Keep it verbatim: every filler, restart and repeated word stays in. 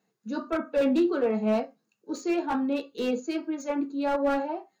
जो परपेंडिकुलर है उसे हमने ए से प्रेजेंट किया हुआ है